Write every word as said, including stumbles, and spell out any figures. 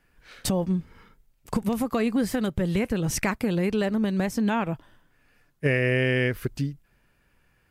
Torben, hvorfor går I ikke ud og ser noget ballet eller skak eller et eller andet med en masse nørder? Øh, fordi